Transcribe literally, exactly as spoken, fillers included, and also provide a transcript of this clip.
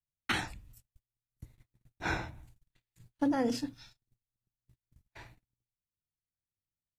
他到底是